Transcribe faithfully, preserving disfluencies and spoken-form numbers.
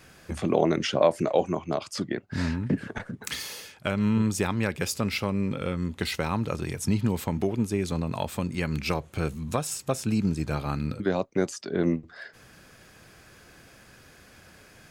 den verlorenen Schafen auch noch nachzugehen. Mhm. Ähm, Sie haben ja gestern schon ähm, geschwärmt, also jetzt nicht nur vom Bodensee, sondern auch von Ihrem Job. Was, was lieben Sie daran? Wir hatten jetzt im